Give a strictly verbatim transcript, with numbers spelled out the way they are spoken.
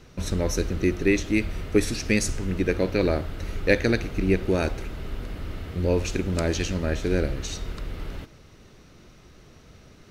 Constitucional setenta e três, que foi suspensa por medida cautelar. É aquela que cria quatro novos tribunais regionais federais.